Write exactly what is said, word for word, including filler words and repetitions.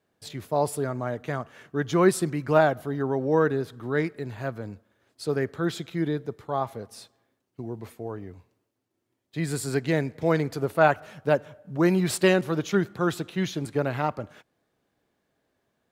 you falsely on my account. Rejoice and be glad, for your reward is great in heaven. So they persecuted the prophets who were before you. Jesus is again pointing to the fact that when you stand for the truth, persecution is going to happen.